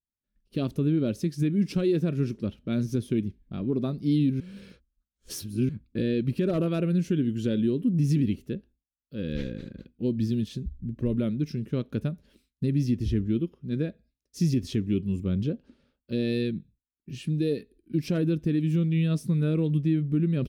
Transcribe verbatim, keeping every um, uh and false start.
İki haftada bir versek size bir üç ay yeter çocuklar. Ben size söyleyeyim. Ha, buradan iyi ee, bir kere ara vermenin şöyle bir güzelliği oldu. Dizi birikti. Ee, o bizim için bir problemdi. Çünkü hakikaten ne biz yetişebiliyorduk ne de siz yetişebiliyordunuz bence. Ee, şimdi üç aydır televizyon dünyasında neler oldu diye bir bölüm yapsam